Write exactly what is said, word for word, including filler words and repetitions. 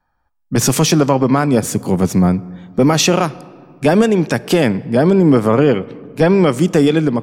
בסופו של דבר במה אני אעסוק רוב הזמן? במה שרע. גם אם אני מתקן, גם אם אני מברר, גם אם אני מביא את הילד למקום